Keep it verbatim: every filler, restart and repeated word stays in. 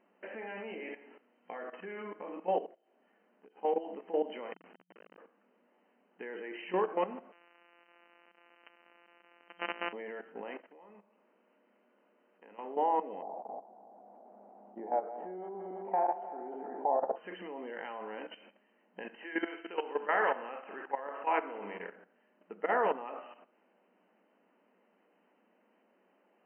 The thing I need are two of the bolts that hold the fold joint. There's a short one, millimeter length one, and a long one. You have two cap screws that require a six millimeter Allen wrench, and two silver barrel nuts that require a five millimeter. The barrel nuts